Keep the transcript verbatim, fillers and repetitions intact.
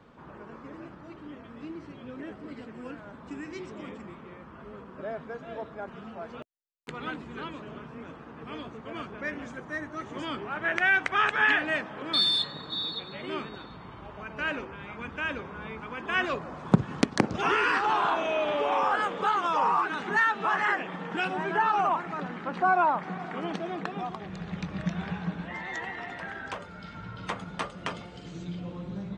Είναι κόκκινη, δίνεις πλεονέκτημα για γκολ και δεν δίνεις κόκκινη. Ρε, πες λίγο πριν από τη φάση. Παίρνεις Λευτέρη, το έχεις. Πάμε, Λεφ, πάμε! Aguantalo, aguantalo, aguantalo. ¡Bravo, bravo! ¡Pasara! ¡Vamos, vamos, vamos!